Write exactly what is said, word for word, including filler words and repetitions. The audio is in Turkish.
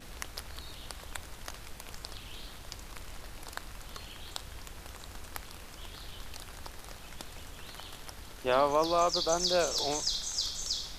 Ya vallahi abi ben de o